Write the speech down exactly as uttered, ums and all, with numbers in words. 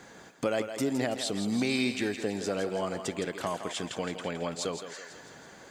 but I didn't have some major things that I wanted to get accomplished in twenty twenty-one. So